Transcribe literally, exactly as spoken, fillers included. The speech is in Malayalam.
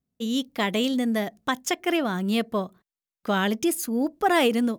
ഈ കടയിൽ നിന്ന് പച്ചക്കറി വാങ്ങിയപ്പോ ക്വാളിറ്റി സൂപ്പറായിരുന്നു.